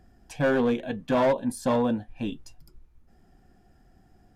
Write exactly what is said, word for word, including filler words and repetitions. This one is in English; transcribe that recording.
terribly a dull and sullen hate.